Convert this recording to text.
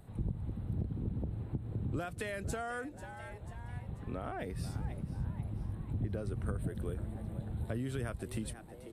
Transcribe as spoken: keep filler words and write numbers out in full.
Left hand turn. Nice. He does it perfectly. I usually have to teach